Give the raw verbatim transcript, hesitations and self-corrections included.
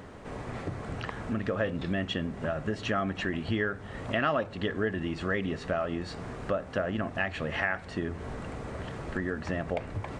I'm going to go ahead and dimension uh, this geometry to here, and I like to get rid of these radius values, but uh, you don't actually have to for your example.